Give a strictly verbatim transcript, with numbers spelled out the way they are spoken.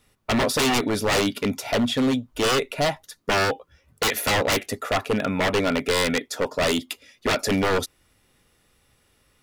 I'm not saying it was like intentionally gate kept, but it felt like to crack into modding on a game, it took like you had to know